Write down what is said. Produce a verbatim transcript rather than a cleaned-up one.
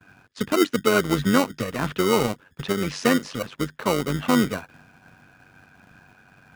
Suppose the bird was not dead after all, but only senseless with cold and hunger.